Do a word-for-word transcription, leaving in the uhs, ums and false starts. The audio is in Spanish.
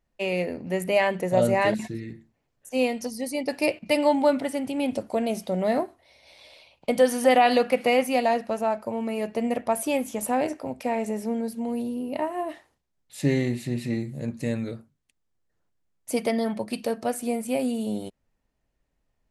eh, desde antes, hace Antes, años. sí. Sí, entonces yo siento que tengo un buen presentimiento con esto nuevo. Entonces era lo que te decía la vez pasada, como medio tener paciencia, ¿sabes? Como que a veces uno es muy, ah, Sí, sí, sí, entiendo. sí, tener un poquito de paciencia y,